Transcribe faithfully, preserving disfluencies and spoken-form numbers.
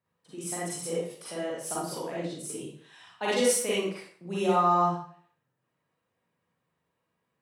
to be sensitive to some sort of agency. I just think we are